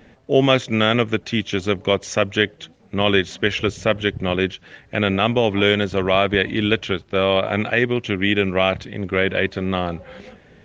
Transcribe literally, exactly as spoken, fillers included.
Almost none of the teachers have got subject knowledge, specialist subject knowledge, and a number of learners arrive here illiterate. They are unable to read and write in grade eight and nine.